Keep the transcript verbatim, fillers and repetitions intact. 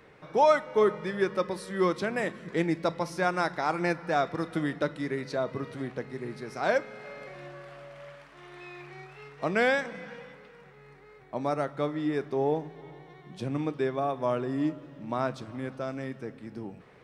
કોઈક કોઈક દિવ્ય તપસ્વીઓ છે ને એની તપસ્યાના કારણે જ આ પૃથ્વી ટકી રહી છે, આ પૃથ્વી ટકી રહી છે સાહેબ. અને અમારા કવિએ તો જન્મ દેવા વાળી માં જન્યતાને તે કીધું.